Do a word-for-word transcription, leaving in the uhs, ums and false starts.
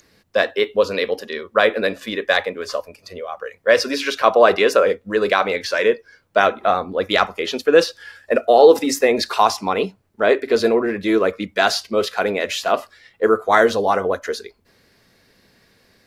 that it wasn't able to do, right? And then feed it back into itself and continue operating, right? So these are just a couple ideas that like really got me excited about um, like the applications for this. And all of these things cost money, right? Because in order to do like the best, most cutting edge stuff, it requires a lot of electricity.